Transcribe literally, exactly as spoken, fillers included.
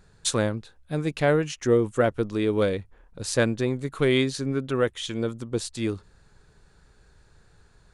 slammed, and the carriage drove rapidly away, ascending the quays in the direction of the Bastille.